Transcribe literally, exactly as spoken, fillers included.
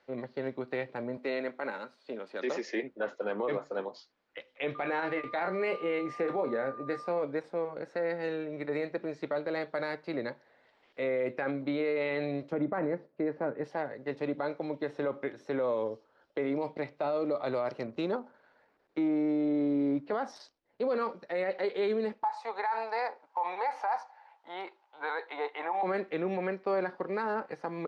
Me imagino que ustedes también tienen empanadas, ¿sí, no es cierto? Sí, sí, sí, las tenemos, em- las tenemos. Empanadas de carne eh, y cebolla, de eso, de eso, ese es el ingrediente principal de las empanadas chilenas. Eh, también choripanes, que, esa, esa, que el choripán como que se lo, se lo pedimos prestado a los argentinos. ¿Y qué más? Y bueno, eh, hay, hay un espacio grande con mesas y, de, y en, un moment, en un momento de la jornada esas,